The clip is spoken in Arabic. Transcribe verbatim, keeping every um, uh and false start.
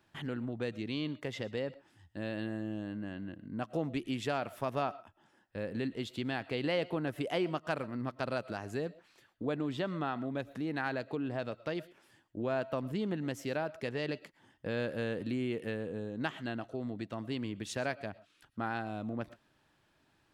نحن المبادرين كشباب نقوم بإيجار فضاء للاجتماع كي لا يكون في أي مقر من مقرات الأحزاب، ونجمع ممثلين على كل هذا الطيف، وتنظيم المسيرات كذلك نحن نقوم بتنظيمه بالشراكة مع ممثلين